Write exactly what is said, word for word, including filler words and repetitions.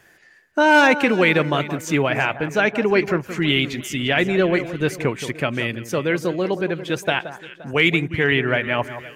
Uh, I could wait a month and see what happens. I could wait for free agency. I need to wait for this coach to come in. And so there's a little bit of just that waiting period right now.